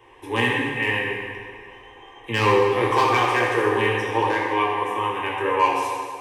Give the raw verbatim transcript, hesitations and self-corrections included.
win, and you know, a clubhouse after a win is a whole heck of a lot more fun than after a loss.